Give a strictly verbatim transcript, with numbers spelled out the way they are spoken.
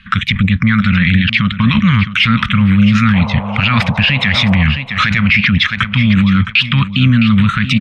как типа GetMentor или чего-то подобного, человек, которого вы не знаете, пожалуйста, пишите о себе, хотя бы чуть-чуть, кто вы, что именно вы хотите